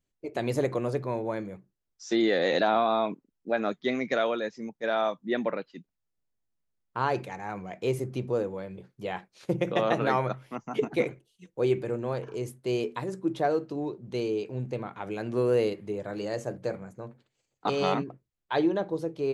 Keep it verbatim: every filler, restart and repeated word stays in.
Y también se le conoce como bohemio. Sí, era, bueno, aquí en Nicaragua le decimos que era bien borrachito. Ay, caramba, ese tipo de bohemio, ya. No, Correcto. que- oye, pero no, este, ¿has escuchado tú de un tema, hablando de, de realidades alternas, ¿no? Ajá. Em, hay una cosa que